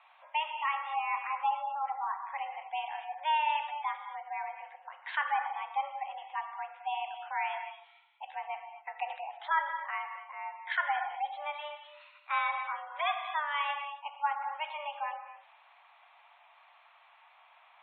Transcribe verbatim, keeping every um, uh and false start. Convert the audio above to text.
the best idea, I then thought about putting the bed over there, but that was where I was going to put my cupboard, and I didn't put any plug points there because it was going to be a plug um, um, cupboard originally. And on this side, it was originally going